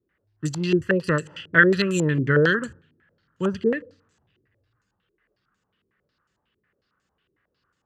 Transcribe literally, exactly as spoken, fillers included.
Did you just think that everything he endured was good?